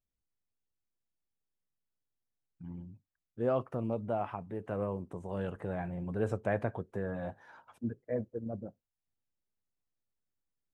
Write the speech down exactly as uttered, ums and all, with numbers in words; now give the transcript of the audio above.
مم. ايه اكتر مادة حبيتها بقى وانت صغير كده؟ يعني المدرسة بتاعتها كنت بتحب المادة؟